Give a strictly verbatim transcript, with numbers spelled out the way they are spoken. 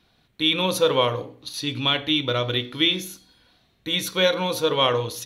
टीनो सरवाळो sigma T बराबर एकवीस, T स्क्वेरनो सरवाळो